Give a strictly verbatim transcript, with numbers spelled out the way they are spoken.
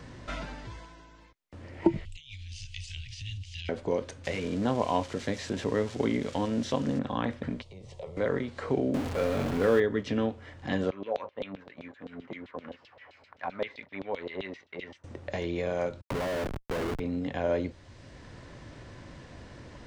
I've got another After Effects tutorial for you on something I think is a very cool, uh, very original, and there's a lot of things that you can do from this. And basically what it is, is a uh, uh, you